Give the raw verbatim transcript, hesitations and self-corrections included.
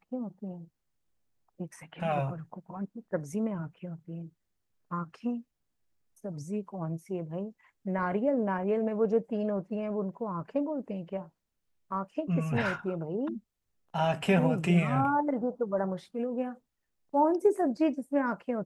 आंखें होती हैं? एक सेकेंड हाँ रुको रुको, कौन सी सब्जी में आंखें होती हैं? आंखें, सब्जी कौन सी है भाई? नारियल, नारियल में वो जो तीन होती हैं वो उनको आंखें बोलते हैं क्या? आंखें हम्म, किसमें होती है भाई? आंखें अरे होती हैं। यार ये तो बड़ा मुश्किल हो गया। कौन सी सब्जी जिसमें आंखें होती